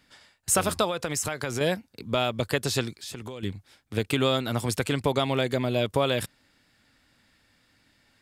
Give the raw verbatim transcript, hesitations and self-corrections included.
סף, איך אתה רואה את המשחק הזה, בקטע של, של גולים? וכאילו, אנחנו מסתכלים פה גם אולי גם על, פה על איך,